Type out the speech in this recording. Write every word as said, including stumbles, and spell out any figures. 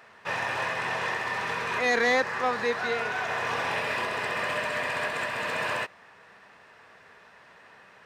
Eret from D P A.